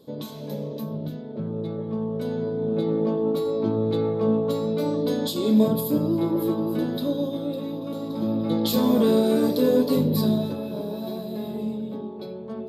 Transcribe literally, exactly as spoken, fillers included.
chỉ một phút thôi cho đời tôi thêm dài.